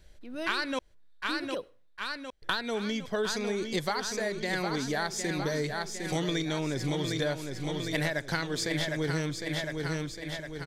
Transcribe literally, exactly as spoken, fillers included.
You ready? I know. I know. I know. I know me personally, if I sat down with Yasin Bey, formerly known as Mos Def, and had a conversation with him,